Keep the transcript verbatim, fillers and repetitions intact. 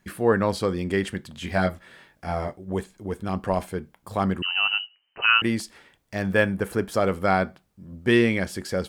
before, and also the engagement that you have uh, with with nonprofit climate charities, and then the flip side of that, being a successful